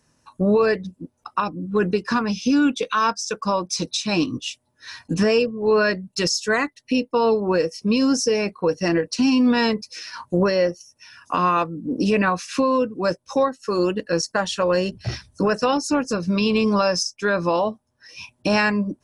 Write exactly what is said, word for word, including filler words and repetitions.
would uh, would become a huge obstacle to change. They would distract people with music, with entertainment, with, um, you know, food, with poor food especially, with all sorts of meaningless drivel. And